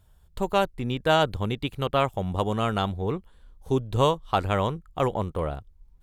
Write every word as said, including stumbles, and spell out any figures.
থকা তিনিটা ধ্বনিতীক্ষ্ণতাৰ সম্ভাৱনাৰ নাম হ'ল শুদ্ধ, সাধাৰণ আৰু অন্তৰা।